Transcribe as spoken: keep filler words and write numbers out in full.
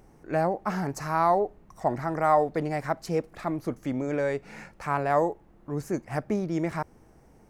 แล้วอาหารเช้าของทางเราเป็นยังไงครับเชฟทำสุดฝีมือเลยทานแล้วรู้สึกแฮปปี้ดีไหมครับ